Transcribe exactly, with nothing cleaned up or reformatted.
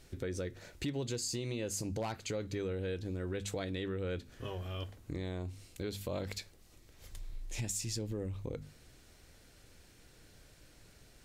But he's like, people just see me as some black drug dealer hit in their rich white neighborhood. Oh, wow. Yeah, it was fucked. Yeah, sees over what?